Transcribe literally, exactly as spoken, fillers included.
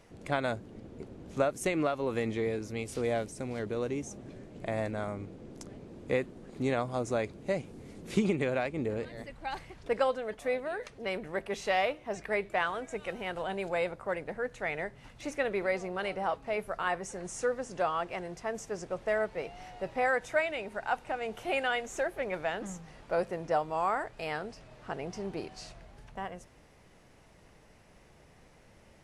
kind of le same level of injury as me, so we have similar abilities. And um, it, you know, I was like, hey, if he can do it, I can do it. The golden retriever, named Ricochet, has great balance and can handle any wave, according to her trainer. She's going to be raising money to help pay for Ivason's service dog and intense physical therapy. The pair are training for upcoming canine surfing events, mm. both in Del Mar and Huntington Beach. That is